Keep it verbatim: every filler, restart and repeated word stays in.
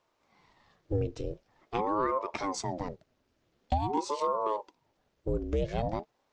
meeting, anyone cancel that any decision made would be rendered